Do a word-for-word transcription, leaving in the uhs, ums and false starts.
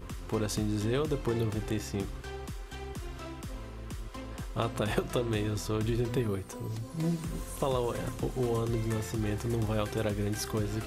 por assim dizer, ou depois de noventa e cinco? Ah tá, eu também, eu sou de oitenta e oito. Vou falar o, o, o ano de nascimento não vai alterar grandes coisas aqui.